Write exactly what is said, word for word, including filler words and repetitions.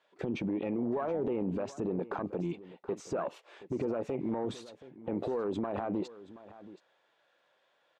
contribute, and why are they invested in the company itself? Because I think most employers might have these